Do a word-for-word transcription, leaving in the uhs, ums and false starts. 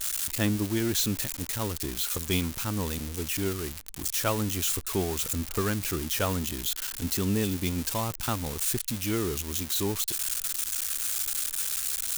came the wearisome technicalities of the impanelling of a jury, with challenges for cause and peremptory challenges until nearly the entire panel of fifty jurors was exhausted.